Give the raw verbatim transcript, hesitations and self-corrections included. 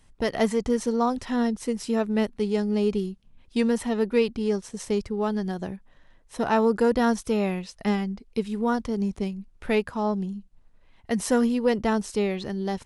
But as it is a long time since you have met the young lady, you must have a great deal to say to one another. So I will go downstairs, and, if you want anything, pray call me." And so he went downstairs and left